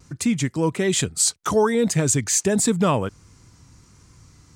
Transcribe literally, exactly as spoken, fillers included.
strategic locations. Corient has extensive knowledge